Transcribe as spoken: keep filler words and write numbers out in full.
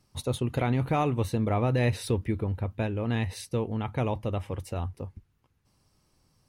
Sul cranio calvo sembrava adesso, più che un cappello onesto, una calotta da forzato.